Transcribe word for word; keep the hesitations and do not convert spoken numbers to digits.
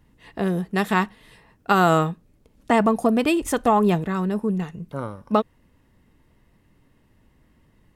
เออนะคะเออแต่บางคนไม่ได้สตรองอย่างเรานะคุณนันบาง